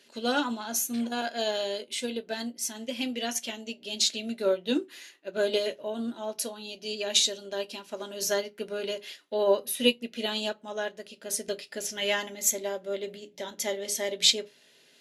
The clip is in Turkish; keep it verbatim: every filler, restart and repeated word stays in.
Kulağa ama aslında, eee, şöyle, ben sende hem biraz kendi gençliğimi gördüm. Eee, böyle on altı on yedi yaşlarındayken falan özellikle, böyle, o sürekli plan yapmalar dakikası dakikasına, yani, mesela, böyle, bir dantel vesaire bir şey